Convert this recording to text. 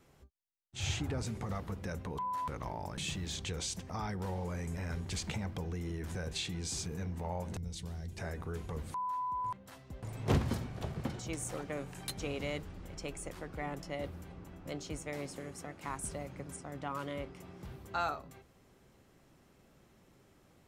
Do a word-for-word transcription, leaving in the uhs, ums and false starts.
She doesn't put up with that bullshit at all. She's just eye-rolling and just can't believe that she's involved in this ragtag group of She's sort of jaded, takes it for granted, and she's very sort of sarcastic and sardonic. Oh.